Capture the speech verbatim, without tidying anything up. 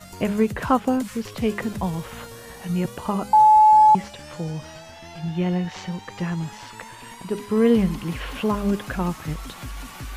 Every cover was taken off, and the apartment blazed forth in yellow silk damask and a brilliantly flowered carpet.